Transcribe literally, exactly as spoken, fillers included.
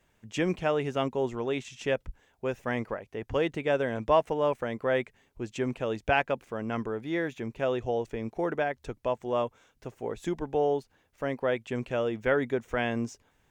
Jim Kelly, his uncle's relationship with Frank Reich. They played together in Buffalo. Frank Reich was Jim Kelly's backup for a number of years. Jim Kelly, Hall of Fame quarterback, took Buffalo to four Super Bowls. Frank Reich, Jim Kelly, very good friends.